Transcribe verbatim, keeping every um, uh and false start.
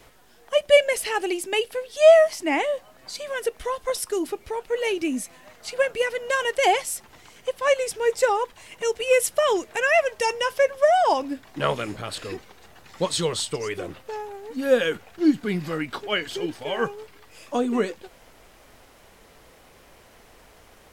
I've been Miss Hatherley's mate for years now. She runs a proper school for proper ladies. She won't be having none of this. If I lose my job, it'll be his fault, and I haven't done nothing wrong. Now then, Pascal, what's your story then? Yeah, who's been very quiet so far? I, Rip.